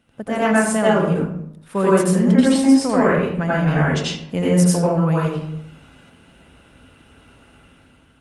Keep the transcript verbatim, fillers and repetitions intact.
But that I must tell you, for it's an interesting story, my marriage, in its own way.